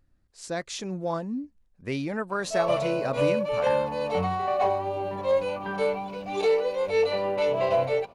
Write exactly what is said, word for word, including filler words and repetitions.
Section one. The universality of the empire.